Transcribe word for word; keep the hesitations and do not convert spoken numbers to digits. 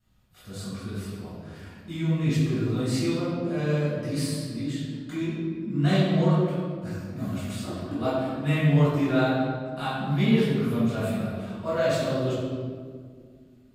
Federação Portuguesa de Futebol. E o ministro Pedro Adão e Silva uh, disse, diz que nem morto, não é uma expressão popular, nem morto irá, mesmo que vamos à final. Ora, esta é uma das